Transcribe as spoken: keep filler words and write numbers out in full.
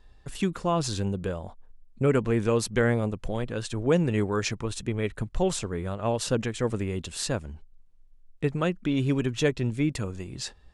a few clauses in the bill, notably those bearing on the point as to when the new worship was to be made compulsory on all subjects over the age of seven. It might be he would object and veto these,